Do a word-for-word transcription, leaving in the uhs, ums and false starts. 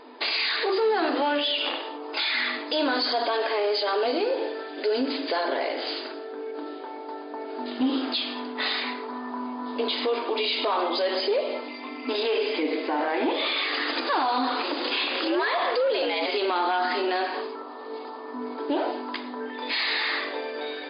Ուզում եմ, որ իմ աշխատանքային ժամերին դու ինձ ծառայես։ Ինչ։ Ինչ որ ուրիշ բան ուզեցի, ես քեզ ծառայի։ Հա։ Հիմա դու լինես իմ աղախինը։